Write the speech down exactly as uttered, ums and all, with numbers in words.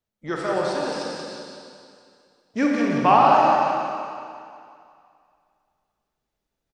your fellow citizens. You can buy